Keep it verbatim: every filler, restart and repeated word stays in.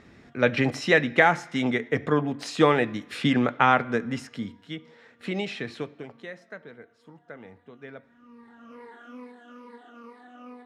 L'agenzia di casting e produzione di film hard di Schicchi finisce sotto inchiesta per sfruttamento della